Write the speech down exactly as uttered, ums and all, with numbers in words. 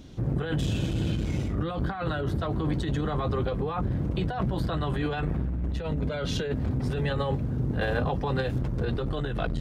Wręcz lokalna, już całkowicie dziurawa droga była i tam postanowiłem ciąg dalszy z wymianą opony dokonywać.